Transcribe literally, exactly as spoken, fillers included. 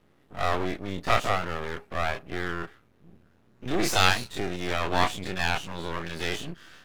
uh, we, we touched on it earlier, but you're newly signed to the uh, Washington Nationals organization.